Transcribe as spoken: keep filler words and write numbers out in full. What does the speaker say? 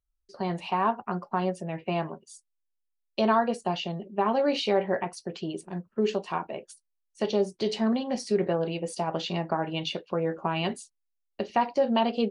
plans have on clients and their families. In our discussion, Valerie shared her expertise on crucial topics, such as determining the suitability of establishing a guardianship for your clients, effective Medicaid